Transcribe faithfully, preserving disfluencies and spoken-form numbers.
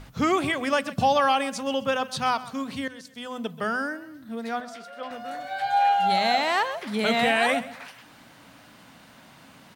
Who here, we like to poll our audience a little bit up top. Who here is feeling the burn? Who in the audience is feeling the burn? Yeah, yeah. Okay.